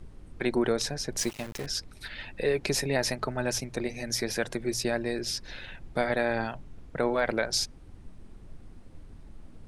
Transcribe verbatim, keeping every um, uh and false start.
rigurosas, exigentes, eh, que se le hacen como a las inteligencias artificiales para probarlas.